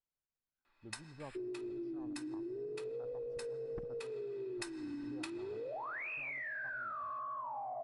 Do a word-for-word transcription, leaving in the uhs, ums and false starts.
Le boulevard de Charles Arnaud appartient administrativement au quartier Hilaire Marais, Charles Arnaud.